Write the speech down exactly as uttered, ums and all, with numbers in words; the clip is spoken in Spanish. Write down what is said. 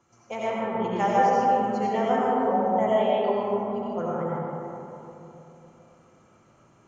Eran publicados y funcionaban como una ley común informal.